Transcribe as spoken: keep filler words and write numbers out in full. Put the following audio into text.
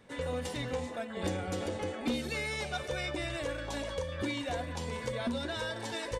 Soy compañera, mi lema fue quererte, cuidarte y adorarte.